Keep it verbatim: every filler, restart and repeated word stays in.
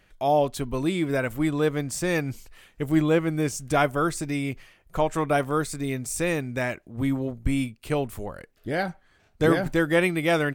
all to believe that if we live in sin, if we live in this diversity, cultural diversity and sin, that we will be killed for it. Yeah. They're yeah. they're getting together.